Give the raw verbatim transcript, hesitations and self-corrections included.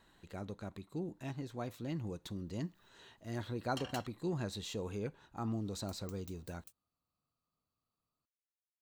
Ricardo Capicu and his wife Lynn, who are tuned in. And Ricardo Capicu has a show here on Mundo Salsa Radio dot com.